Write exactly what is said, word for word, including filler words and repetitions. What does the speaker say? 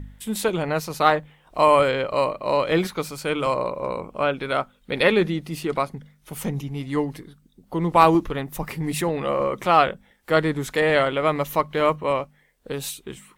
synes selv, han er så sej, og, og, og elsker sig selv, og, og, og alt det der. Men alle de, de siger bare sådan, for fanden din idiot, gå nu bare ud på den fucking mission, og klar, gør det du skal, og lad være med at fuck det op, og øh,